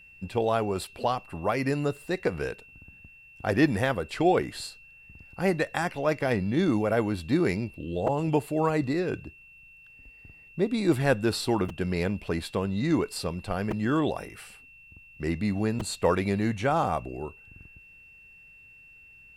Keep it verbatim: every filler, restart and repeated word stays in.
until I was plopped right in the thick of it. I didn't have a choice. I had to act like I knew what I was doing long before I did. Maybe you've had this sort of demand placed on you at some time in your life. Maybe when starting a new job, or